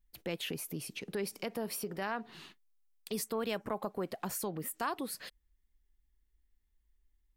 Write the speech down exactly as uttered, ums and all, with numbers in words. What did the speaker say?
пять-шесть тысяч. То есть это всегда история про какой-то особый статус.